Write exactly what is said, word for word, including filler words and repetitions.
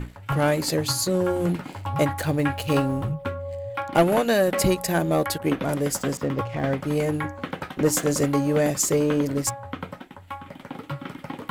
Christ, our soon and coming King. I want to take time out to greet my listeners in the Caribbean, listeners in the U S A, listeners